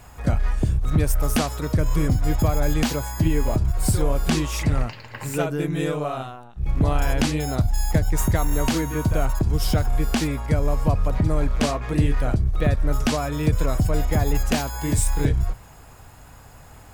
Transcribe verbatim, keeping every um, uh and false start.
Вместо завтрака дым и пара литров пива. Все отлично, задымило. Моя мина, как из камня выбита. В ушах биты, голова под ноль побрита. Пять на два литра, фольга летят искры.